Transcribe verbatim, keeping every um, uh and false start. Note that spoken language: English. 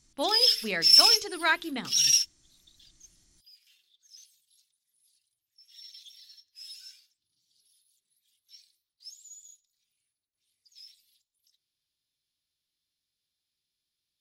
Boys, we are going to the Rocky Mountains.